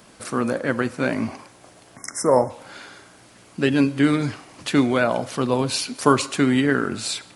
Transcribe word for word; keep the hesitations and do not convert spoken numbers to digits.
for the everything. So they didn't do too well for those first two years.